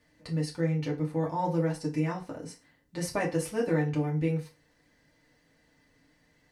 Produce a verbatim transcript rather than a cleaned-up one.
to Miss Granger before all the rest of the Alphas, despite the Slytherin dorm being